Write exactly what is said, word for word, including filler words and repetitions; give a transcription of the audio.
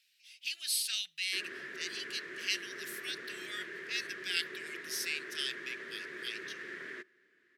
He was so big that he could handle the front door and the back door at the same time, Big Mike, mind you.